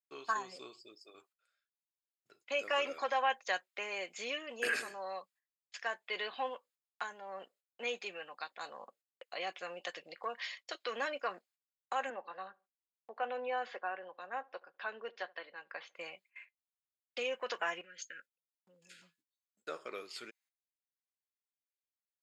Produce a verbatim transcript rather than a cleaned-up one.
そうそはい。うそうそうそう。だ正だから、解にこだわっちゃって、自由にその使ってる本あの、ネイティブの方のやつを見た時に、これちょっと何かあるのかな、他のニュアンスがあるのかなとか勘ぐっちゃったりなんかして、っていうことがありました。うん。だからそれ